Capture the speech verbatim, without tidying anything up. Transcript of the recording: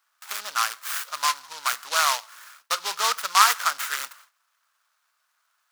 Canaanites, among whom I dwell, but will go to my country